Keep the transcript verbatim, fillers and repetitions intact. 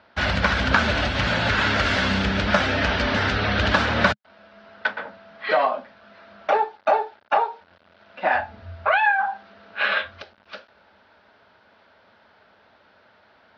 Dog. Cat.